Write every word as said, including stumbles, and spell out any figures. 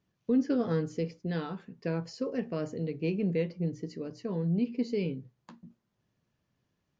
Unserer Ansicht nach darf so etwas in der gegenwärtigen Situation nicht geschehen.